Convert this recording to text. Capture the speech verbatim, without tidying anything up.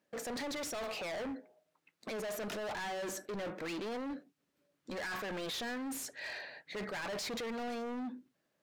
sometimes your self-care is as simple as, you know, breathing, your affirmations, your gratitude journaling,